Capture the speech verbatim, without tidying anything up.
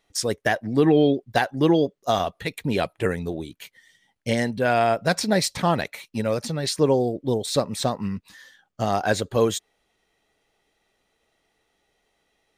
It's like that little, that little uh, pick me up during the week. And uh, that's a nice tonic. You know, that's a nice little, little something, something uh, as opposed